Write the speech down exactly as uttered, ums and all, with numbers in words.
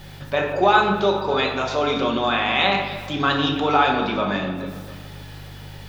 per quanto, come da solito Noè, ti manipola emotivamente.